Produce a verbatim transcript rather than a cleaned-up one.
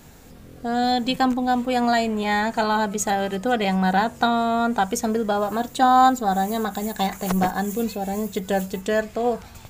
E, di kampung-kampung yang lainnya kalau habis sahur itu ada yang maraton tapi sambil bawa mercon, suaranya makanya kayak tembakan pun suaranya jedar-jedar tuh.